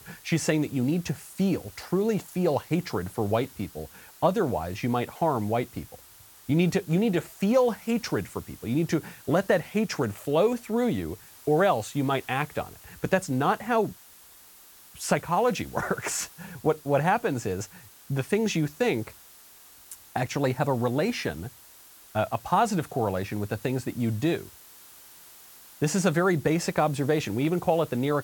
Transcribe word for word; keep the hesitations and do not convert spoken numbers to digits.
She's saying that you need to feel, truly feel hatred for white people. Otherwise, you might harm white people. You need to, you need to feel hatred for people. You need to let that hatred flow through you, or else you might act on it. But that's not how psychology works. What, what happens is the things you think actually have a relation, uh, a positive correlation with the things that you do. This is a very basic observation. We even call it the near